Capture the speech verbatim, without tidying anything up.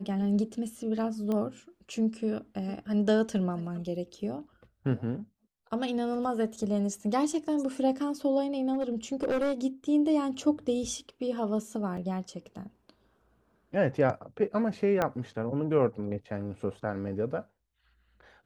Yani gitmesi biraz zor. Çünkü e, hani dağa tırmanman gerekiyor. Hı hı. Ama inanılmaz etkilenirsin. Gerçekten bu frekans olayına inanırım. Çünkü oraya gittiğinde yani çok değişik bir havası var gerçekten. Evet ya pe- ama şey yapmışlar onu gördüm geçen gün sosyal medyada.